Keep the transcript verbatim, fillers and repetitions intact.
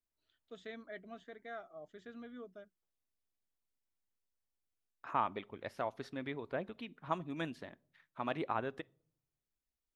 तो same atmosphere क्या offices में भी होता है? हाँ बिल्कुल, ऐसा ऑफिस में भी होता है, क्योंकि हम ह्यूमंस हैं, हमारी आदतें